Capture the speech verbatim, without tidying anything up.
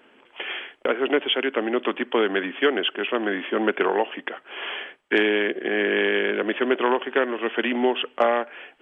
Es necesario también otro tipo de mediciones, que es la medición meteorológica. Eh, eh, la medición meteorológica nos referimos a